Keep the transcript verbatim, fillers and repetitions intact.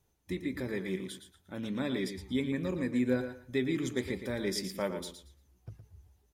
Típica de virus, animales y en menor medida de virus vegetales y fagos.